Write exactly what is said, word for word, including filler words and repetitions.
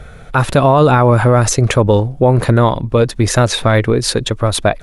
After all our harassing trouble, one cannot but be satisfied with such a prospect.